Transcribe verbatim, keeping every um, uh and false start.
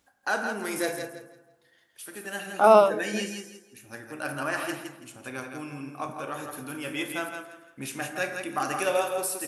قبل المميزات. مش فكره ان احنا نكون اه متميز، مش محتاج اكون اغنى واحد، مش محتاج اكون اكتر واحد في الدنيا بيفهم، مش محتاج بعد كده بقى قصه